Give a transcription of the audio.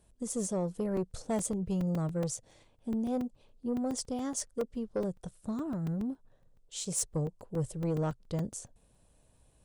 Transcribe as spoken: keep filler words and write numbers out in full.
This is all very pleasant, being lovers, and then you must ask the people at the farm." She spoke with reluctance.